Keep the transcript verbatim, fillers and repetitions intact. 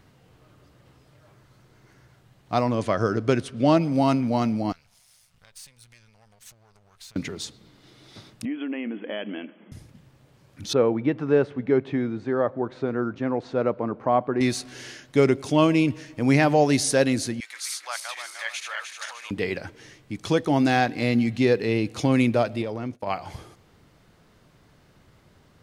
I don't know if I heard it, but it's one one one one. That seems to be the normal for the work centers. Username is admin. So we get to this, we go to the Xerox Work Center, general setup under properties, go to cloning, and we have all these settings that you can select to extract cloning data. You click on that and you get a cloning.dlm file.